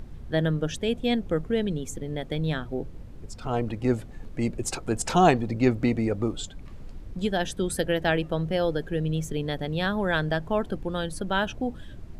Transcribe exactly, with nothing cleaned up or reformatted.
dhe në mbështetjen për kryeministrin Netanyahu. It's time to give it's it's time to give Bibi a boost. Gjithashtu sekretari Pompeo dhe kryeministri Netanyahu ranë dakord të punojnë së bashku